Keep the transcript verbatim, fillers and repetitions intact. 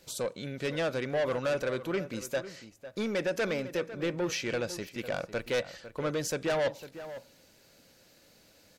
impegnato a rimuovere un'altra vettura in pista, immediatamente debba uscire la safety car, perché come ben sappiamo